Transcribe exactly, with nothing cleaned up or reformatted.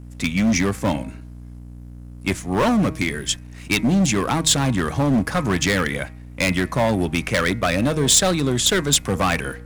to use your phone. If roam appears, it means you're outside your home coverage area and your call will be carried by another cellular service provider.